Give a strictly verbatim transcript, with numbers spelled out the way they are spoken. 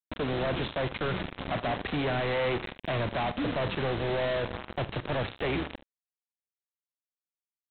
to the legislature about P I A and about the budget overall uh, to put our state